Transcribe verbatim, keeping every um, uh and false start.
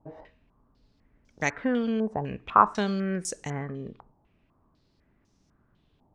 raccoons and possums and